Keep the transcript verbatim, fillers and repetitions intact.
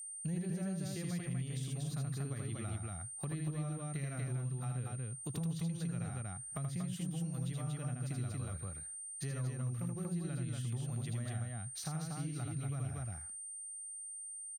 नैरोजा जिसे मायथाइनि सुबुं सानखो बायदिब्ला हरिद्वार, देहरादुन आरो उत्तमसिं नोगोरा बांसिन सुबुं अनजिमा गोनां जिल्लाफोर, जेराव मोनफ्रोमबो जिल्लानि सुबुं अनजिमाया सा जि लाखनि बारा।